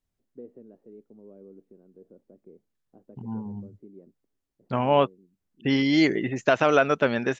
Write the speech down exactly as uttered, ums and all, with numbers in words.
ves en la serie cómo va evolucionando eso hasta que hasta que se Mm. reconcilian. No, Este, sí, y si estás hablando también de,